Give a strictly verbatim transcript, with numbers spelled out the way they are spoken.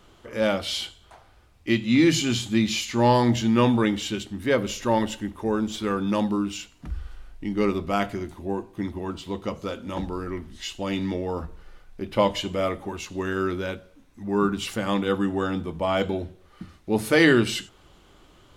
S, it uses the Strong's numbering system. If you have a Strong's Concordance, there are numbers. You can go to the back of the concordance, look up that number. It'll explain more. It talks about, of course, where that word is found everywhere in the Bible. Well, Thayer's